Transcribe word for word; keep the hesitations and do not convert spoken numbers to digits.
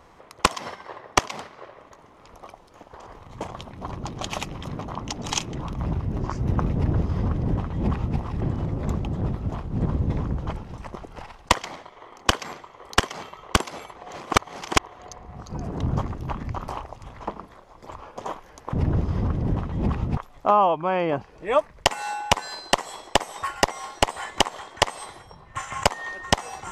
Oh man. Yep.